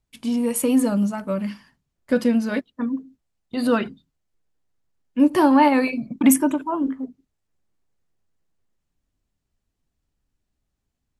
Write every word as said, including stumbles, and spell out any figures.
de dezesseis anos agora. Que eu tenho dezoito também. Dezoito. Então, é, eu- por isso que eu tô falando.